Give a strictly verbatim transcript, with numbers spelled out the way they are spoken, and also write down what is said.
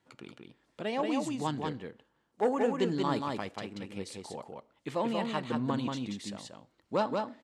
But I always, always wondered, wondered, what would it have been, been like if I'd taken the case to court? court? If only I had had the money to do so. so. Well, well,